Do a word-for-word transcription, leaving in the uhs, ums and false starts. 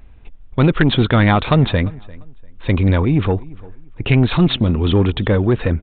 When the prince was going out hunting, thinking no evil, the king's huntsman was ordered to go with him.